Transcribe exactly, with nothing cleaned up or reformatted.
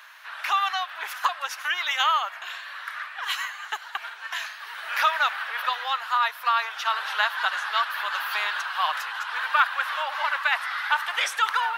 Coming up, that was really hard. Coming up, we've got one high flying challenge left that is not for the faint-hearted. We'll be back with more Wanna Bet after this still going.